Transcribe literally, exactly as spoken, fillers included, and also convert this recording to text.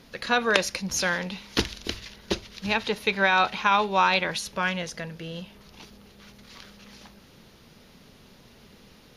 the cover is concerned, we have to figure out how wide our spine is going to be.